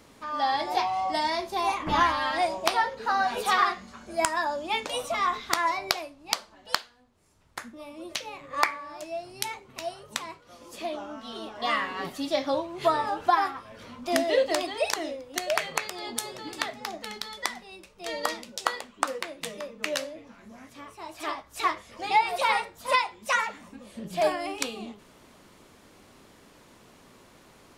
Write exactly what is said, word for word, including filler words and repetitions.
兩隻兩隻眼分開擦，有一邊擦下另一邊，兩隻牙一起擦，清潔牙齒最好方法。擦擦擦，你擦擦擦，清潔。